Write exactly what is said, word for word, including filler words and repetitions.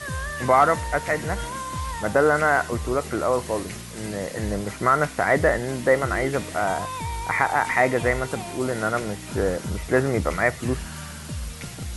بعرف اسعد نفسي. ما ده اللي انا قلته لك في الاول خالص، ان ان مش معنى السعاده ان انت دايما عايز ابقى احقق حاجه زي ما انت بتقول، ان انا مش مش لازم يبقى معايا فلوس